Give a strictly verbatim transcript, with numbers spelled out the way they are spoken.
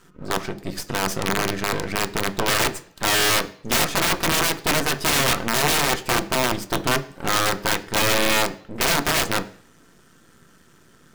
zo všetkých strán sa hovorí, že, že je to hotová vec. Ďalšia veľká nová, ktorá zatiaľ nemá ešte úplnú istotu, tak Graham Price na